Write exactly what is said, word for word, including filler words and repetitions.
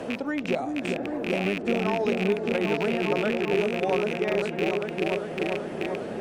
Three jobs. And we've done all that we pay the rent, electric, water, gas,